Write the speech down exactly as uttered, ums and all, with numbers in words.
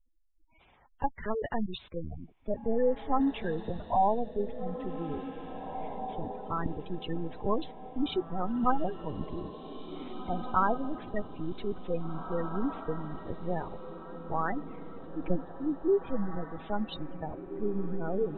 I try to understand that there is some truth in all of this point of view. Since I'm the teacher in this course, you should know my own point of view. And I will expect you to examine where you stand as well. Why? Because you do tend to make assumptions about who you know and